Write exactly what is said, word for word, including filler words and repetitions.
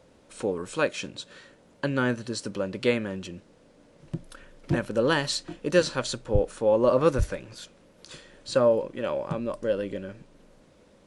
for Reflections, and neither does the Blender game engine. Nevertheless, it does have support for a lot of other things. So, you know, I'm not really going to